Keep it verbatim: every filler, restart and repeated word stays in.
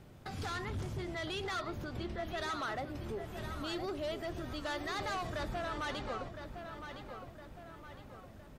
Channel ಹೆಸರಿನಲ್ಲಿ ನಾವು ಸುದ್ದಿ ಪ್ರಸಾರ ಮಾಡಬೇಕು. ನೀವು ಹೇಳಿದ ಸುದ್ದಿಗಳನ್ನ ನಾವು ಪ್ರಸಾರ ಮಾಡಿಕೊಡು ಪ್ರಸಾರ ಮಾಡಿಕೊಡು ಪ್ರಸಾರ ಮಾಡಿಕೊಡು